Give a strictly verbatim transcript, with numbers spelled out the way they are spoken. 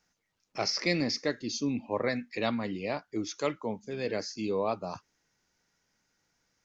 Azken eskakizun horren eramailea Euskal Konfederazioa da.